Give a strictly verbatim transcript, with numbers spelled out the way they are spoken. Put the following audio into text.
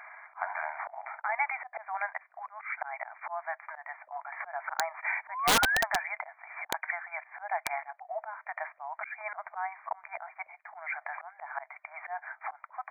Eine dieser Personen ist Udo Schneider, Vorsitzender des Orgelfördervereins. Seit Jahren engagiert er sich, akquiriert Fördergelder, beobachtet das Baugeschehen und weiß um die architektonische Besonderheit dieser von